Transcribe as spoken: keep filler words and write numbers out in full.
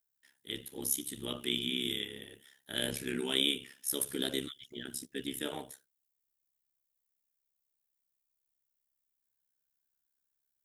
Et aussi, tu dois payer euh, le loyer. Sauf que la démarche est un petit peu différente.